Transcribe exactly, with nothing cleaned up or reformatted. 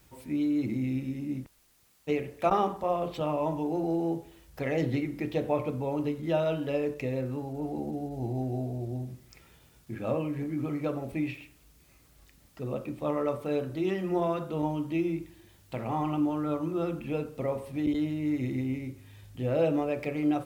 Per temps s'en vaut, crédible que c'est pas ce bon dialogue que vous. Charles, je lui dis à mon fils, que vas-tu faire à l'affaire? Dis-moi donc, dis, prends mon leur me de profit. Je m'avais créé une